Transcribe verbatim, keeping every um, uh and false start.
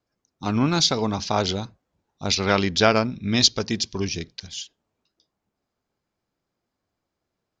En una segona fase es realitzaren més petits projectes.